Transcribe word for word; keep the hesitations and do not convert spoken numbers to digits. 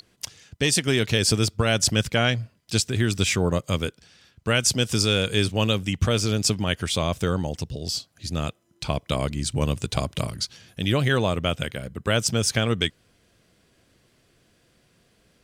Basically, okay, so this Brad Smith guy, just the, here's the short of it. Brad Smith is a is one of the presidents of Microsoft. There are multiples. He's not top dog. He's one of the top dogs. And you don't hear a lot about that guy, but Brad Smith's kind of a big